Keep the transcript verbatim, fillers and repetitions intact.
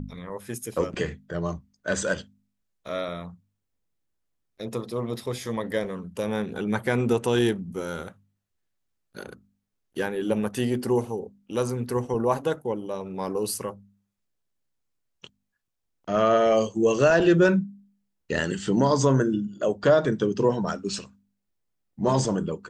يعني هو في استفادة. اوكي تمام، اسأل. آه. انت بتقول بتخشه مجانا، تمام. المكان ده طيب، آه يعني لما تيجي تروحه لازم تروحه لوحدك ولا مع الأسرة؟ آه هو غالبا يعني في معظم الاوقات انت بتروح مع الاسرة، معظم